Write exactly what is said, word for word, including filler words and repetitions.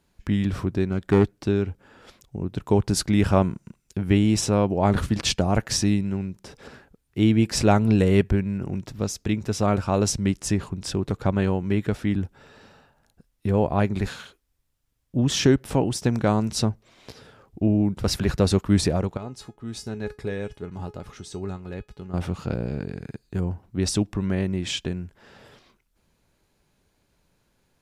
Beispiel von diesen Göttern oder gottesgleichen Wesen, die eigentlich viel zu stark sind und ewig lang leben und was bringt das eigentlich alles mit sich und so. Da kann man ja mega viel ja, eigentlich ausschöpfen aus dem Ganzen und was vielleicht auch so eine gewisse Arroganz von gewissen erklärt, weil man halt einfach schon so lange lebt und einfach äh, ja, wie Superman ist, dann